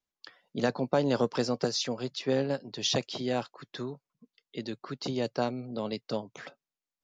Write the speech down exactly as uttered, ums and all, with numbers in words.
Il accompagne les représentations rituelles de Shakiyar Kuttu et de Kutiyattam dans les temples.